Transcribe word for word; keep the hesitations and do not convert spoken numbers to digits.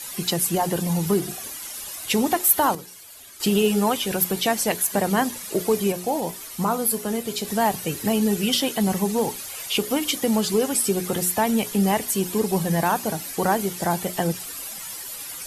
під час ядерного вибуху. Чому так сталося? Тієї ночі розпочався експеримент, у ході якого мали зупинити четвертий, найновіший енергоблок, щоб вивчити можливості використання інерції турбогенератора у разі втрати електричності.